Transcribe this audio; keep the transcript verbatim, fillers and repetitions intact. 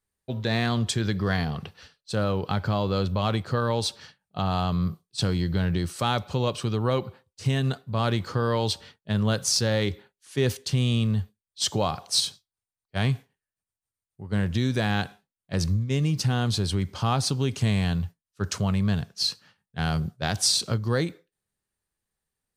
down to the ground. So I call those body curls. Um, so you're going to do five pull-ups with a rope, ten body curls, and let's say fifteen squats. Okay. We're going to do that as many times as we possibly can for twenty minutes. Now, that's a great